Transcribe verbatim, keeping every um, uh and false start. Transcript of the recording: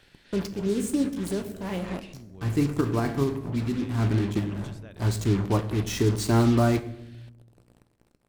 und genießen diese Freiheit. I think for Black Oak, we didn't have an agenda as to what it should sound like.